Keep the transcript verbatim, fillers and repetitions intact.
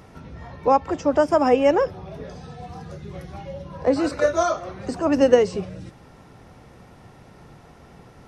वो आपका छोटा सा भाई है ना, ऐसी इसको, इसको भी दे दे ऐसी।